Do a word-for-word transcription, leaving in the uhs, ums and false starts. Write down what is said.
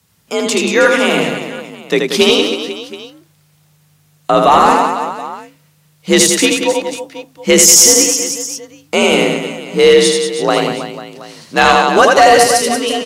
into your hand the king of Ai, his people, his city, and his land. Now, what that is to me